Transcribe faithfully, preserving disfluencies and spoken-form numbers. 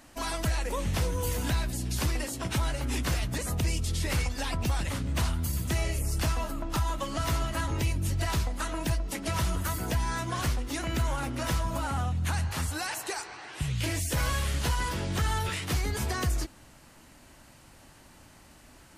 I'm ready. Life's sweet as honey. Yeah, this beach shade like money. Disco all alone. I'm into that. I'm good to go. I'm diamond. You know I glow up. Hey, so let's go. 'Cause I, I, I'm in the stars.